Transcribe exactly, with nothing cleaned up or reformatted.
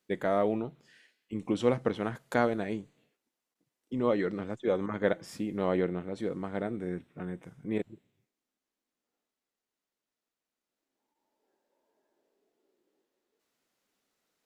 de cada uno, incluso las personas caben ahí. Y Nueva York no es la ciudad más grande, sí, Nueva York no es la ciudad más grande del planeta. Ni es-